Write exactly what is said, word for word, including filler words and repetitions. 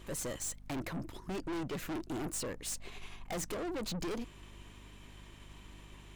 emphasis and completely different answers. As Gilovich did